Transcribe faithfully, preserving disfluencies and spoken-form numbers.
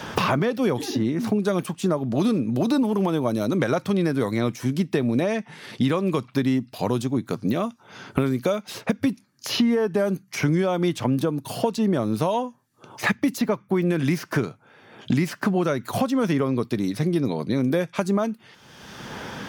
밤에도 역시 성장을 촉진하고 모든 모든 호르몬에 관여하는 멜라토닌에도 영향을 주기 때문에 이런 것들이 벌어지고 있거든요. 그러니까 햇빛에 대한 중요함이 점점 커지면서 햇빛이 갖고 있는 리스크, 리스크보다 커지면서 이런 것들이 생기는 거거든요. 근데 하지만